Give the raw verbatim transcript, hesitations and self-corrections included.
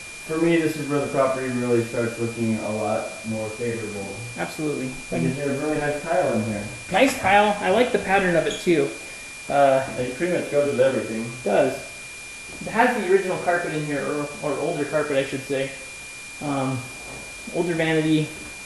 for me, this is where the property really starts looking a lot more favorable. Absolutely. Like, is there a really nice tile in here? Nice tile. I like the pattern of it too. Uh, it pretty much goes with everything. It does. It has the original carpet in here, or, or older carpet, I should say. Um, older vanity.